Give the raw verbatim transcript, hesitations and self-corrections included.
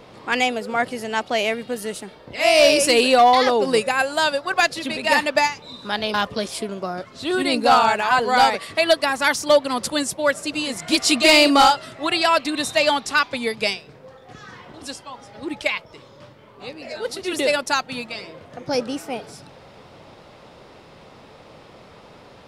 My name is Marcus, and I play every position. Hey, he say he all over. League. I love it. What about you, big guy in the back? My name, I play shooting guard. Shooting guard. All right. Hey, look, guys, our slogan on Twin Sports T V is get your game up. What do y'all do to stay on top of your game? Who's the spokesman? Who the captain? Here we go. What you do to stay on top of your game? I play defense.